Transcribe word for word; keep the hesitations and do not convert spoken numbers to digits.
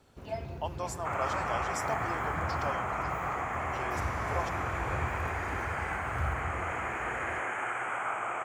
On doznał wrażenia, że stopy jego puszczają kurz, że jest wrożny.